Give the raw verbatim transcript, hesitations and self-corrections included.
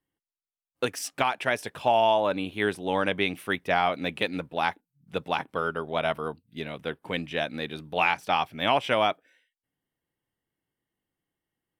like Scott tries to call and he hears Lorna being freaked out, and they get in the black the Blackbird or whatever, you know, their Quinjet, and they just blast off, and they all show up.